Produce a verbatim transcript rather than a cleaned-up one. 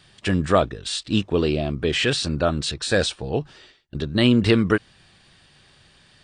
and druggist, equally ambitious and unsuccessful, and had named him